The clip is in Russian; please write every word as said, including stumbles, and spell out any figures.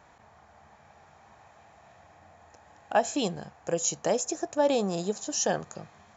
афина прочитай стихотворение евтушенко